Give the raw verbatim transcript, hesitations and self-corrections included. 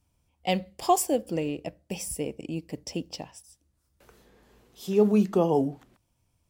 and possibly a Bessie that you could teach us. Here we go.